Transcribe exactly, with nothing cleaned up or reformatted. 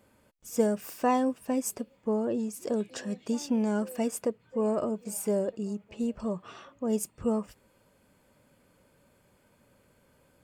The Fall Festival is a traditional festival of the Yi people, with